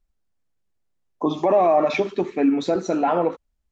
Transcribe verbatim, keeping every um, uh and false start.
كزبرة انا شفته في المسلسل اللي عمله